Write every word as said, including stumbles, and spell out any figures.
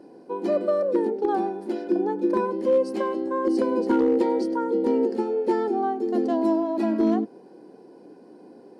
Abundant love, and let the peace that passes understanding come down like a dove, and let